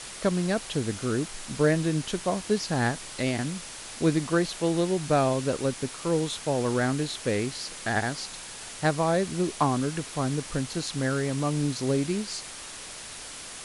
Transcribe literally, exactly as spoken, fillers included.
Coming up to the group, Brandon took off his hat and, with a graceful little bow that let the curls fall around his face, asked, "Have I the honor to find the Princess Mary among these ladies?"